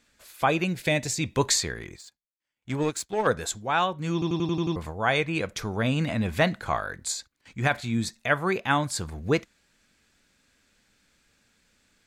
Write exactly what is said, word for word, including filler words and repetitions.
Fighting Fantasy book series. You will explore this wild new variety of terrain and event cards. You have to use every ounce of wit